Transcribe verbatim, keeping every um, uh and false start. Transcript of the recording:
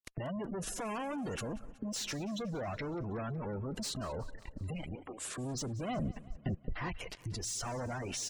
Then it would thaw a little, and streams of water would run over the snow. Then it would freeze again and pack it into solid ice.